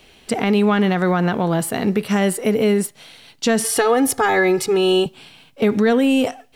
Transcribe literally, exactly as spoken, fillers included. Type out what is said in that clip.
to anyone and everyone that will listen, because it is just so inspiring to me. It really